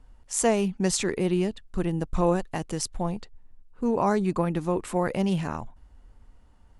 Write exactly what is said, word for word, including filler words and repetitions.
"Say, Mister Idiot," put in the poet at this point, "who are you going to vote for anyhow?"